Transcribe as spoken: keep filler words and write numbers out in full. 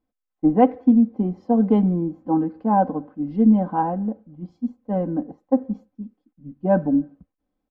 Ces activités s'organisent dans le cadre plus général du système statistique du Gabon.